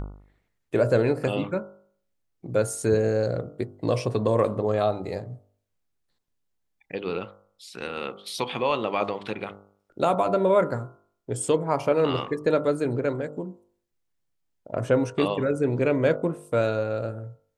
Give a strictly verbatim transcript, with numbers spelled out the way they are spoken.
تبقى تمارين اه. خفيفة، بس آه، بتنشط الدورة الدموية عندي يعني. حلو ده. بس آه، الصبح بقى ولا بعد ما بترجع؟ لا، بعد ما برجع الصبح، عشان انا اه. مشكلتي انا بنزل من غير ما اكل. عشان مشكلتي اه. بنزل من غير ما اكل، ف